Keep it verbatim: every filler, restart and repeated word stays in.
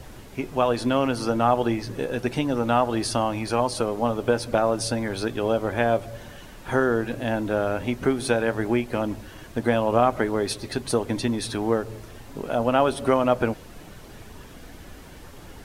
He, while he's known as the novelty, uh, the king of the novelty song, he's also one of the best ballad singers that you'll ever have heard, and uh, he proves that every week on the Grand Ole Opry, where he st still continues to work. Uh, when I was growing up in